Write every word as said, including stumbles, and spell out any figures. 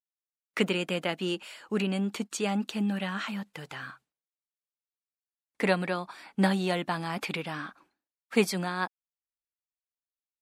그들의 대답이 우리는 듣지 않겠노라 하였도다. 그러므로 너희 열방아 들으라. 회중아